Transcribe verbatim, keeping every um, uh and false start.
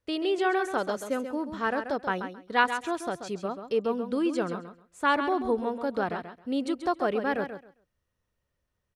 ତିନି ଜଣ ସଦସ୍ୟଙ୍କୁ ଭାରତ ପାଇଁ ରାଷ୍ଟ୍ର ସଚିବ ଏବଂ ଦୁଇ ଜଣ ସାର୍ବଭୌମଙ୍କ ଦ୍ୱାରା ନିଯୁକ୍ତ କରିବାର